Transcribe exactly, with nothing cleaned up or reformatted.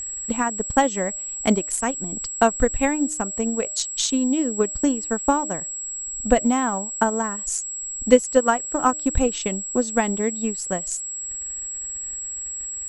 had the pleasure and excitement of preparing something which she knew would please her father. But now, alas, this delightful occupation was rendered useless.